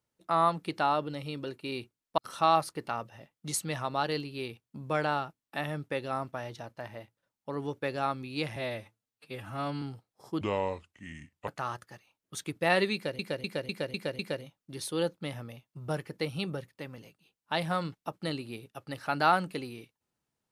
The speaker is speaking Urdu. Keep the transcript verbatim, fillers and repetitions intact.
عام کتاب نہیں بلکہ خاص کتاب ہے، جس میں ہمارے لیے بڑا اہم پیغام پایا جاتا ہے، اور وہ پیغام یہ ہے کہ ہم خدا کی اطاعت کریں، اس کی پیروی کریں کریں کریں کریں کریں کریں جس صورت میں ہمیں برکتیں ہی برکتیں ملے گی۔ آئے ہم اپنے لیے، اپنے خاندان کے لیے